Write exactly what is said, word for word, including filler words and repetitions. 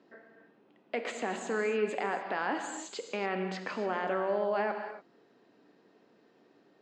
accessories at best and collateral at